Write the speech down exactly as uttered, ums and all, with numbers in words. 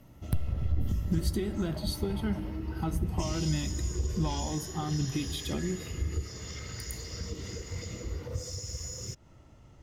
The state legislature has the power to make laws and impeach judges.